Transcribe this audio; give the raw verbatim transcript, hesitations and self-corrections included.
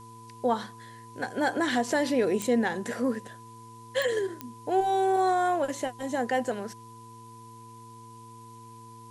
哇，那那那还算是有一些难度的。哇，我想想该怎么